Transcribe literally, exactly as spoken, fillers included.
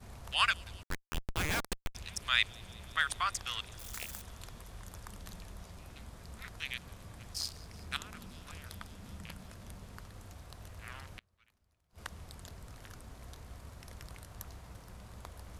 One of them. I have to. It's my, my responsibility. It's not a player.